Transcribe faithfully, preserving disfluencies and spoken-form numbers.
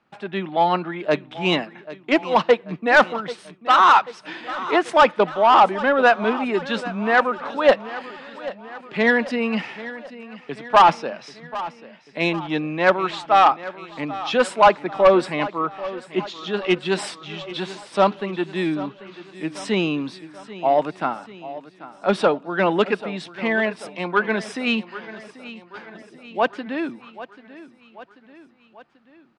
to do laundry again. It like never stops. It's like The Blob. You remember that movie? It just never quit. Parenting is a process, and you never stop. And just like the clothes hamper, it's just it just just something to do, it seems, all the time. Oh, so we're going to look at these parents, and we're going to see what to do. What to do. What to do. What to do.